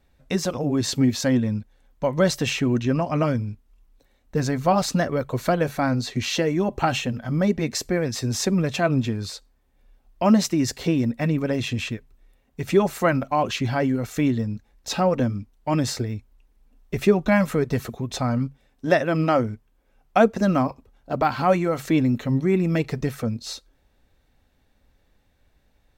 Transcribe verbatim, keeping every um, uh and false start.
isn't always smooth sailing, but rest assured you're not alone. There's a vast network of fellow fans who share your passion and may be experiencing similar challenges. Honesty is key in any relationship. If your friend asks you how you are feeling, tell them honestly. If you're going through a difficult time, let them know. Opening up about how you are feeling can really make a difference.